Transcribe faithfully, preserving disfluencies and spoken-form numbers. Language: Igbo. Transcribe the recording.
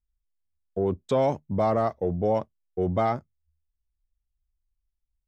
ụtọ bara ụba